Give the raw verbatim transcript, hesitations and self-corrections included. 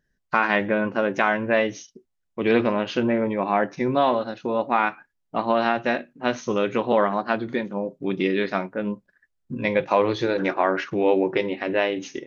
他还跟他的家人在一起。我觉得可能是那个女孩听到了他说的话，然后他在他死了之后，然后他就变成蝴蝶，就想跟那个逃出去的女孩说：“我跟你还在一起。”